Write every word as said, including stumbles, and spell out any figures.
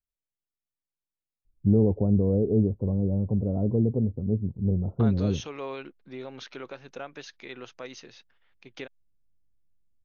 Luego, cuando e- ellos te van a llegar a comprar algo, le pones lo mismo, me Ah, imagino, entonces vaya. solo, digamos que lo que hace Trump es que los países que quieran